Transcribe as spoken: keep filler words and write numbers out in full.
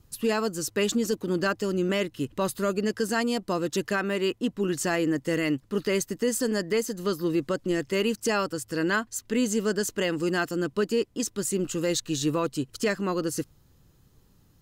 Стояват за спешни законодателни мерки, по-строги наказания, повече камери и полицаи на терен. Протестите са на десет възлови пътни артерии в цялата страна с призива да спрем войната на пътя и спасим човешки животи. В тях могат да се